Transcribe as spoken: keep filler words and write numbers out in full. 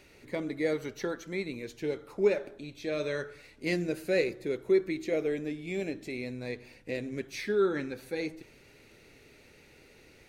Come together as a church meeting is to equip each other in the faith, to equip each other in the unity and the and mature in the faith.